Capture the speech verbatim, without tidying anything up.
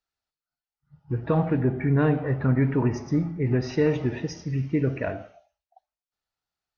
Le temple de Puning est un lieu touristique et le siège de festivités locales.